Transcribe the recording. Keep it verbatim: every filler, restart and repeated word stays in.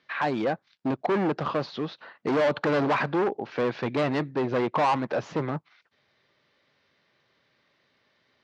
حيّة لكل تخصُّص، يقعد كده لوحده في في جانب زي قاعة متقسّمة.